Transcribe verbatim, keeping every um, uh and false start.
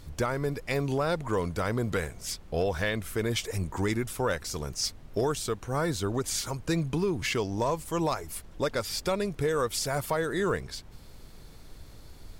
diamond and lab-grown diamond bands, all hand-finished and graded for excellence. Or surprise her with something blue she'll love for life, like a stunning pair of sapphire earrings.